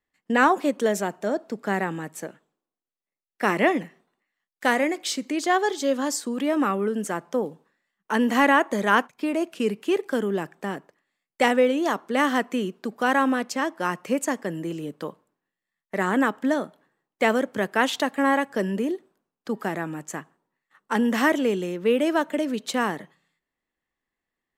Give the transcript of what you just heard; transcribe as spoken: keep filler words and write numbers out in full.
नाव घेतलं जातं तुकारामाचं. कारण कारण क्षितिजावर जेव्हा सूर्य मावळून जातो, अंधारात रातकिडे किरकिर करू लागतात, त्यावेळी आपल्या हाती तुकारामाच्या गाथेचा कंदील येतो. रान आपलं, त्यावर प्रकाश टाकणारा कंदील तुकारामाचा. अंधारलेले वेडेवाकडे विचार